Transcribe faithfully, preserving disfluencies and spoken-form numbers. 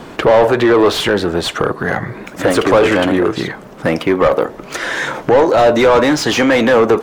To all the dear listeners of this program, Thank it's a pleasure to be with you. Thank you, brother. Well, uh, the audience, as you may know, the